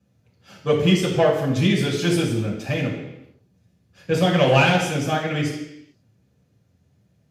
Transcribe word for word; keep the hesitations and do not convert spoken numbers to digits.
But peace apart from Jesus just isn't attainable. It's not going to last, and it's not going to be